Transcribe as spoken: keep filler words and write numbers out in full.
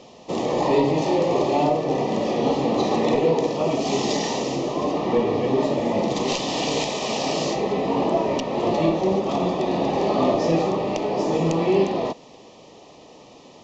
Acceso,